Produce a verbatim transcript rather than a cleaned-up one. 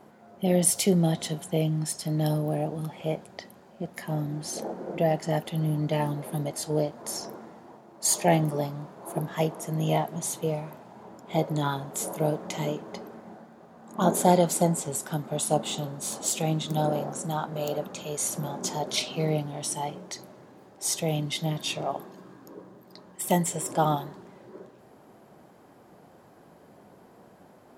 There is too much of things to know where it will hit. It comes, drags afternoon down from its wits, strangling from heights in the atmosphere, head nods, throat tight. Outside of senses come perceptions, strange knowings not made of taste, smell, touch, hearing, or sight. Strange, natural. Senses gone.